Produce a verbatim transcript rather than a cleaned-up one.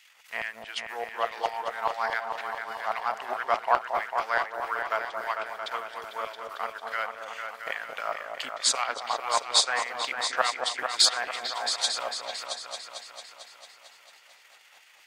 and just roll right along, and all I have to do, I don't have to worry about arc length, all I have to worry about is marking my toes as well to undercut, and uh, keep the size of my belt the same, keep the travel speed the same, and all that stuff.